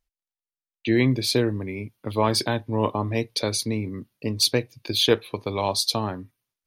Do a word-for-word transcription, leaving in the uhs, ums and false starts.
During the ceremony, Vice Admiral Ahmed Tasnim inspected the ship for the last time.